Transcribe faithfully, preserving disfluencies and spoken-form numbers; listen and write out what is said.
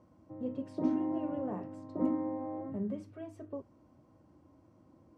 yet extremely relaxed, and this principle